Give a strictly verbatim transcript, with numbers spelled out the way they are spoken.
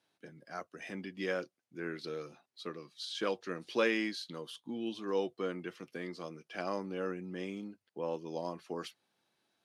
been apprehended yet. There's a sort of shelter in place. No schools are open, different things on the town there in Maine, while the law enforcement